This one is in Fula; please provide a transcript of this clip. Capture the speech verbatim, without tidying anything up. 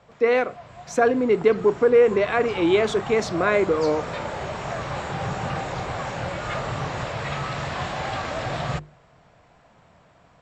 terre salmini debbo pele nde ari e yeeso kees maayɗo o.